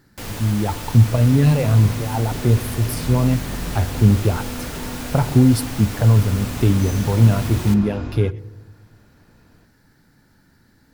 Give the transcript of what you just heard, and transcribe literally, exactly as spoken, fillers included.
di accompagnare anche alla perfezione alcuni piatti, tra cui spiccano ovviamente gli arborinati, quindi anche